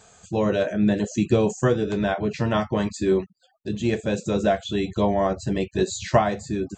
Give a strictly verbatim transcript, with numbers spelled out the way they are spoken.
Florida. And then if we go further than that, which we're not going to, the G F S does actually go on to make this try to